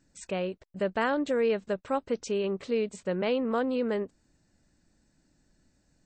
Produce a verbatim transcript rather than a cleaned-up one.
landscape. The boundary of the property includes the main monument